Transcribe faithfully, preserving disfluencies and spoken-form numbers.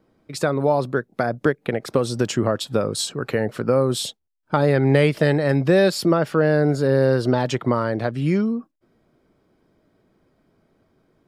Breaks down the walls brick by brick and exposes the true hearts of those who are caring for those. I am Nathan, and this, my friends, is Magic Mind. Have you